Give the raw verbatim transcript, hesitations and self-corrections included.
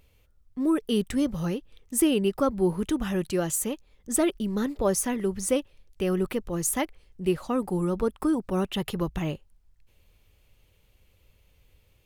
মোৰ এইটোৱে ভয় যে এনেকুৱা বহুতো ভাৰতীয় আছে যাৰ ইমান পইচাৰ লোভ যে তেওঁলোকে পইচাক দেশৰ গৌৰৱতকৈ ওপৰত ৰাখিব পাৰে।